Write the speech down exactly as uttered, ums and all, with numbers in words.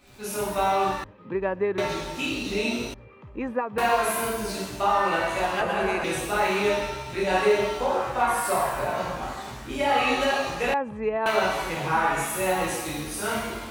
São Paulo, Brigadeiro de Quindim, Isabela Santos de Paula, Canadenses, Bahia, Brigadeiro com paçoca. E ainda Graziela Ferrari, Serra, Espírito Santo,